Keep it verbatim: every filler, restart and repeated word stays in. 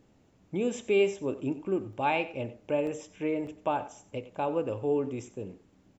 New space will include bike and pedestrian paths that cover the whole distance